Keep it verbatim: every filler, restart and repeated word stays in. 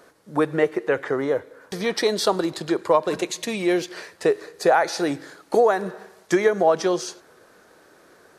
would make it their career. If you train somebody to do it properly, it takes two years to, to actually go in, do your modules,